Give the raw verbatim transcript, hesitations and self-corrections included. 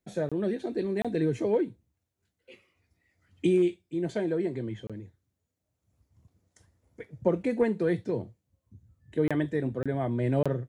O sea, unos días antes, un día antes, le digo, yo voy. Y, y no saben lo bien que me hizo venir. ¿Por qué cuento esto? Que obviamente era un problema menor